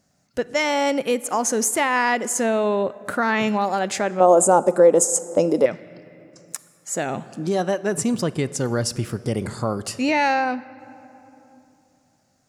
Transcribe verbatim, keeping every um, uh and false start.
But then it's also sad, so crying while on a treadmill is not the greatest thing to do. So yeah, that, that seems like it's a recipe for getting hurt. Yeah.